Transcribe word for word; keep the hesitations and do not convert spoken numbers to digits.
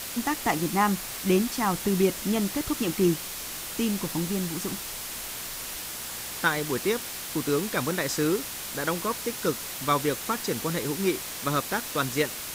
công tác tại Việt Nam đến chào từ biệt nhân kết thúc nhiệm kỳ. Tin của phóng viên Vũ Dũng. Tại buổi tiếp, Thủ tướng cảm ơn đại sứ đã đóng góp tích cực vào việc phát triển quan hệ hữu nghị và hợp tác toàn diện